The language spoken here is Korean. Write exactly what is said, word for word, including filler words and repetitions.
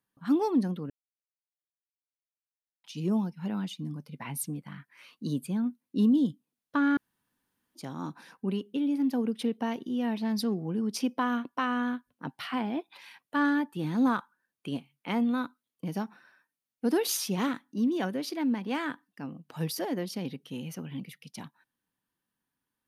한국 문장도 유용하게 활용할 수 있는 것들이 많습니다. 이징 이미 빠 죠. 우리 일, 이, 삼, 사, 오, 육, 칠, 팔, 일, 이, 삼, 사, 오, 육, 칠, 팔, 팔, 아, 팔, 빠, 点了, 点了. 그래서 여덟 시야. 이미 여덟 시란 말이야. 그러니까 뭐 벌써 여덟 시야 이렇게 해석을 하는 게 좋겠죠.